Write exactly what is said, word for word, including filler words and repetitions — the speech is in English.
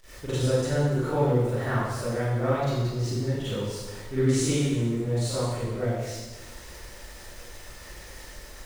But as I turned the corner of the house, I ran right into Missus Mitchell's, who received me with most softly grace.